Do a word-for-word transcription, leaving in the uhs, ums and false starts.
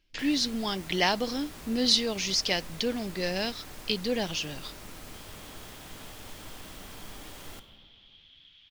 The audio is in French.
plus ou moins glabre, mesure jusqu'à de longueur et de largeur.